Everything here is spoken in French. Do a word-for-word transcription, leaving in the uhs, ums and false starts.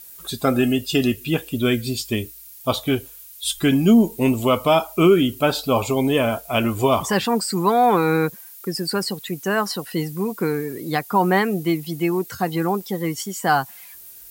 C'est un des métiers les pires qui doit exister. Parce que ce que nous, on ne voit pas, eux, ils passent leur journée à, à le voir. Sachant que souvent, euh, que ce soit sur Twitter, sur Facebook, il euh, y a quand même des vidéos très violentes qui réussissent à,